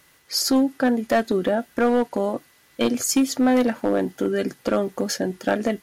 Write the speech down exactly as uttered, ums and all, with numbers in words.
Su candidatura provocó el cisma de la juventud del tronco central del